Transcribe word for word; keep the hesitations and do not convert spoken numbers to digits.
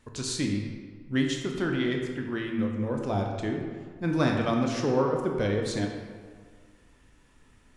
to sea, reached the thirty-eighth degree of north latitude, and landed on the shore of the Bay of Saint